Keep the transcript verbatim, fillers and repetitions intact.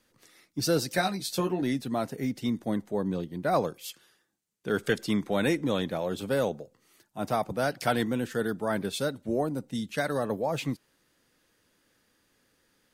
He says the county's total needs amount to eighteen point four million dollars. There are fifteen point eight million dollars available. On top of that, County Administrator Brian Doucette warned that the chatter out of Washington